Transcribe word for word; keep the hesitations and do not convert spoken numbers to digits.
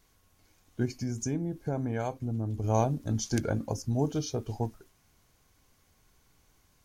Durch die semipermeable Membran entsteht ein osmotischer Druck.